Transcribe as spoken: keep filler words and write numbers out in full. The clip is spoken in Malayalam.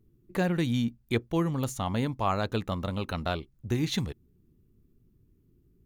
ക്കാരുടെ ഈ എപ്പോഴുമുള്ള സമയം പാഴാക്കൽ തന്ത്രങ്ങൾ കണ്ടാൽ ദേഷ്യം വരും.